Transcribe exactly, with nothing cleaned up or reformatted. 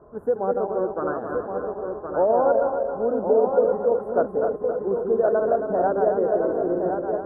से महत्वपूर्ण प्राणायाम और पूरी बॉडी को डिटॉक्स करते हैं, उसके लिए अलग अलग थेरापियां देते हैं।